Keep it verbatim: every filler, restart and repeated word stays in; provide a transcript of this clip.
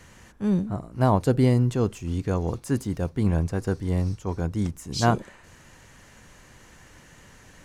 嗯、呃，那我这边就举一个我自己的病人在这边做个例子。那